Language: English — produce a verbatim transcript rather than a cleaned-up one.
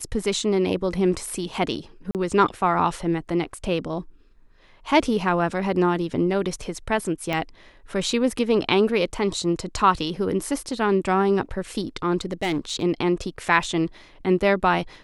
Het's position enabled him to see Hetty, who was not far off him at the next table. Hetty, however, had not even noticed his presence yet, for she was giving angry attention to Totty, who insisted on drawing up her feet onto the bench in antique fashion, and thereby